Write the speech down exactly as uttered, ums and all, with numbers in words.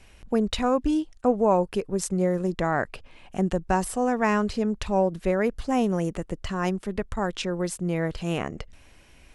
When Toby awoke, it was nearly dark, and the bustle around him told very plainly that the time for departure was near at hand.